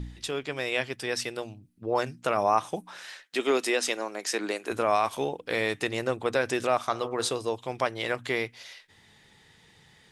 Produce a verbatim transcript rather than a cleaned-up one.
El hecho de que me digas que estoy haciendo un buen trabajo, yo creo que estoy haciendo un excelente trabajo, eh, teniendo en cuenta que estoy trabajando por esos dos compañeros que